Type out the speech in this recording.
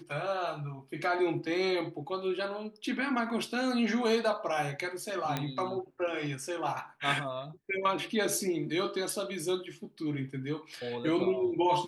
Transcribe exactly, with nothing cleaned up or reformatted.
ficar ali um tempo, quando já não estiver mais gostando, enjoei da praia, quero, sei lá, ir pra Sim. montanha, sei lá. Aham. Eu acho que, assim, eu tenho essa visão de futuro, entendeu? Pô, Eu não legal. gosto